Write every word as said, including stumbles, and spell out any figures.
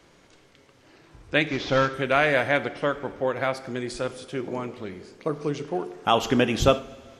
Thank you, sir. Could I uh, have the clerk report House Committee Substitute one, please? Clerk, please report. House Committee Sub